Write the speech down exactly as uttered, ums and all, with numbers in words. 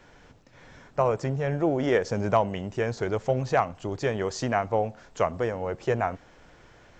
到了今天入夜，甚至到明天，随着风向逐渐由西南风转变为偏南。